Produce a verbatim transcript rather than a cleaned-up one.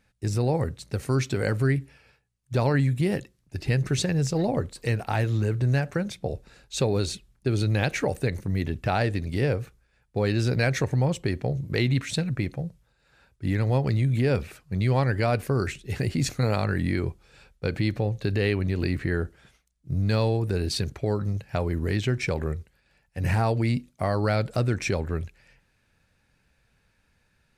is the Lord's. The first of every dollar you get, the ten percent is the Lord's. And I lived in that principle. So it was, it was a natural thing for me to tithe and give. Boy, it isn't natural for most people, eighty percent of people. But you know what? When you give, when you honor God first, he's going to honor you. But people, today when you leave here, know that it's important how we raise our children and how we are around other children.